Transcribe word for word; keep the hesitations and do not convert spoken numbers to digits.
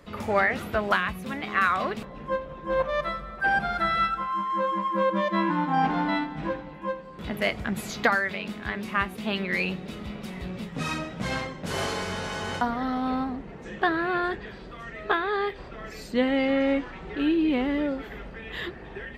Of course, the last one out. That's it. I'm starving. I'm past hangry. All by myself.